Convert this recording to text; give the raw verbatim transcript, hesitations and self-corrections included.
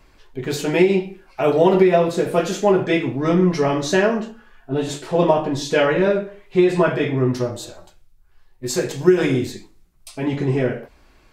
Because for me, I want to be able to, if I just want a big room drum sound, and I just pull them up in stereo, here's my big room drum sound. It's, it's really easy, and you can hear it.